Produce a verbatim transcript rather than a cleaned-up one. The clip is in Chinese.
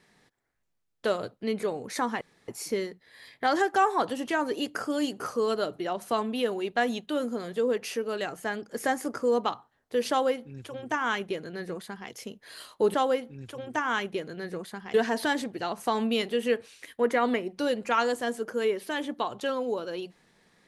的那种上海青，然后它刚好就是这样子一颗一颗的，比较方便。我一般一顿可能就会吃个两三三四颗吧，就稍微中嗯哼，大一点的那种上海青。我稍微中嗯哼，大一点的那种上海，觉得还算是比较方便，就是我只要每一顿抓个三四颗，也算是保证我的一